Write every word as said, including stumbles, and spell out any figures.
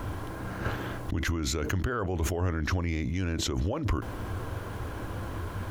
which was uh, comparable to four hundred twenty-eight units of one per